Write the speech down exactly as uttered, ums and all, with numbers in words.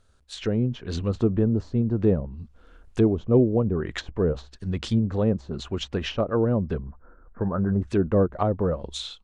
Strange as must have been the scene to them, there was no wonder expressed in the keen glances which they shot around them from underneath their dark eyebrows.